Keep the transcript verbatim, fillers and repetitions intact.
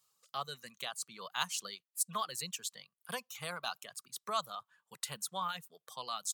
other than Gatsby or Ashley, it's not as interesting. I don't care about Gatsby's brother, or Ted's wife, or Pollard's